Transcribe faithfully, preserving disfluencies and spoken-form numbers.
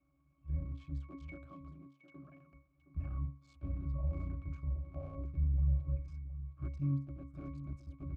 Then she switched her company to Ram. Now, Spain is all under control, all in one place. Her team's the big expenses with